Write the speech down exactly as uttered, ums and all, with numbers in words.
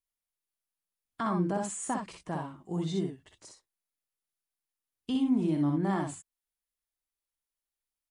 Andas sakta och djupt. In genom näsan.